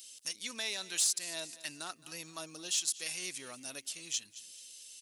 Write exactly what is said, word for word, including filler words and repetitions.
that you may understand and not blame my malicious behavior on that occasion.